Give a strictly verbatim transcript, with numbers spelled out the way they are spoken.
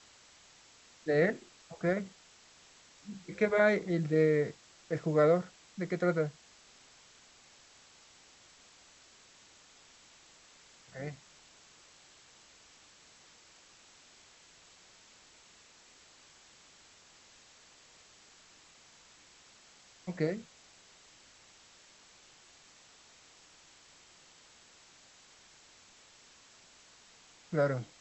¿De él? Ok. ¿De qué va el de el jugador? ¿De qué trata? Ok. Ok. Claro.